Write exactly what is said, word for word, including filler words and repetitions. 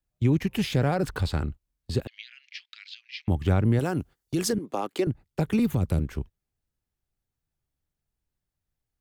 یہ وچھِتھ چُھ شرارت کھسان زِ امیرن چُھ قرضو نش موكجار میلان ییلہِ زن باقین تکلیف واتان چُھ ۔